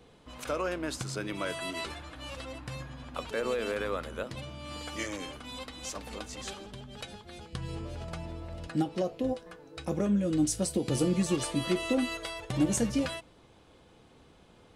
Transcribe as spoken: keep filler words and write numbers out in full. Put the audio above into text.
Второе место занимает в мире. А первое в Ереване, да? Нет, Сан-Франциско. На плато, обрамленном с востока Зангезурским хребтом, на высоте